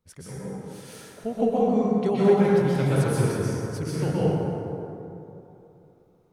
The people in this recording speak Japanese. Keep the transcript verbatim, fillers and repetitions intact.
ですけど、広告業界で聞いた話をすると、